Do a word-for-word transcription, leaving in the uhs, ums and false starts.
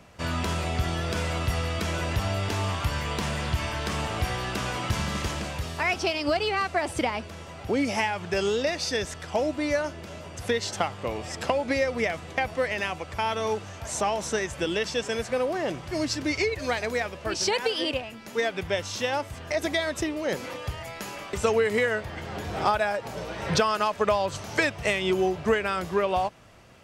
All right, Channing, what do you have for us today? We have delicious cobia fish tacos. Cobia, we have pepper and avocado salsa. It's delicious and it's gonna win. We should be eating right now. We have the person. We should be eating. We have the best chef. It's a guaranteed win. So we're here out at John Offerdahl's fifth annual Gridiron Grill Off.